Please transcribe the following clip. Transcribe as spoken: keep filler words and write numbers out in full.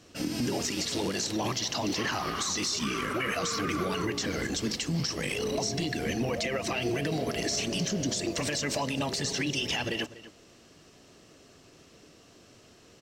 Northeast Florida's largest haunted house this year. Warehouse thirty-one returns with two trails, bigger and more terrifying rigor mortis, and introducing Professor Foggy Knox's three D cabinet of